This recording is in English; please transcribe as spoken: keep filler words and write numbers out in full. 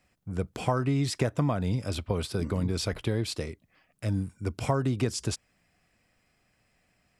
the parties get the money as opposed to going to the Secretary of State, and the party gets to